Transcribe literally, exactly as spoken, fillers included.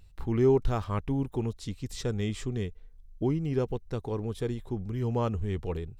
ফুলে ওঠা হাঁটুর কোনও চিকিৎসা নেই শুনে ওই নিরাপত্তা কর্মচারী খুব ম্রিয়মাণ হয়ে পড়েন।